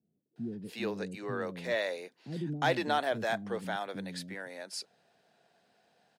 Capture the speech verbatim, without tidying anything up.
feel that you are okay. I did not have that profound of an experience.